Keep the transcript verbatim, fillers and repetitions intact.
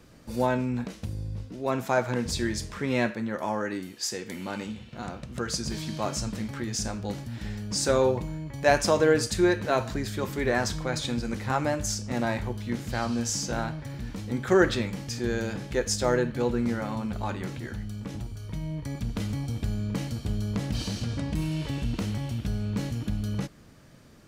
one one five hundred series preamp and you're already saving money uh, versus if you bought something pre-assembled. So that's all there is to it. Uh, please feel free to ask questions in the comments, and I hope you found this uh, encouraging to get started building your own audio gear.